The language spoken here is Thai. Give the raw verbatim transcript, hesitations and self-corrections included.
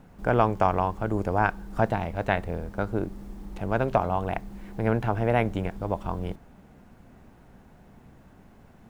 ก็ลองต่อรองเขาดูแต่ว่าเข้าใจเข้าใจเธอก็คือฉันว่าต้องต่อรองแหละไม่งั้นมันทำให้ไม่ได้จริงอ่ะก็บอกเขาอย่างนี้